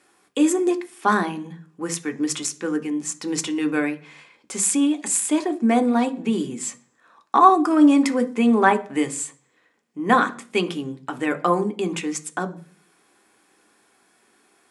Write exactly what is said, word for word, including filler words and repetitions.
"Isn't it fine," whispered Mister Spillikins to Mister Newberry, "to see a set of men like these, all going into a thing like this, not thinking of their own interests a